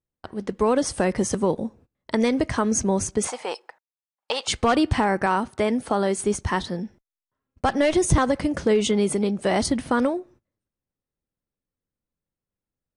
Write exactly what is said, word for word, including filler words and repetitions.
with the broadest focus of all, and then becomes more specific. Each body paragraph then follows this pattern. But notice how the conclusion is an inverted funnel?